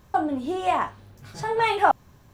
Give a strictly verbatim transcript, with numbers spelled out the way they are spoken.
คนมันเหี้ยช่างแม่งเถอะ